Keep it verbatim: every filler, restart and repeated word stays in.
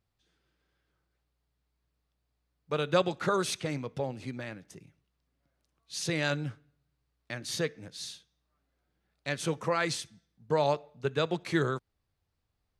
But a double curse came upon humanity. Sin and sickness. And so Christ brought the double cure.